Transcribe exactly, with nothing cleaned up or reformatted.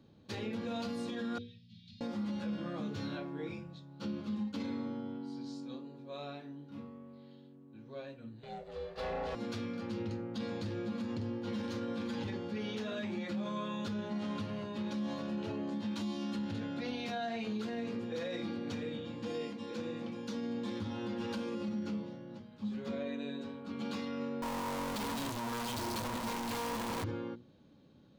Now you got to the world in that reach. This is nothing fine. It's right on here. Yippee-yi-yi ho, yippee-yi-yi hey, hey, hey, hey, hey. It's right in.